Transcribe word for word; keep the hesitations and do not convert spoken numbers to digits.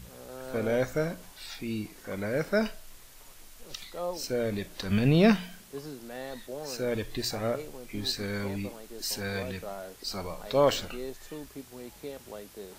ثلاثة في ثلاثة سالب تمانية سالب تسعة يساوي سالب سبعتاشر.